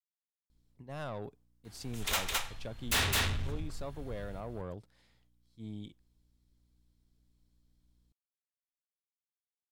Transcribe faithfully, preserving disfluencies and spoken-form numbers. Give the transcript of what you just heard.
Now, it seems like Chucky is fully self-aware in our world. He